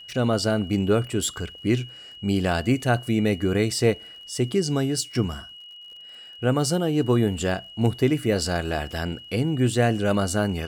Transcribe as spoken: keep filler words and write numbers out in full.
Ramazan bin dört yüz kırk bir, miladi takvime göre ise sekiz Mayıs Cuma. Ramazan ayı boyunca muhtelif yazarlardan en güzel Ramazan yazısı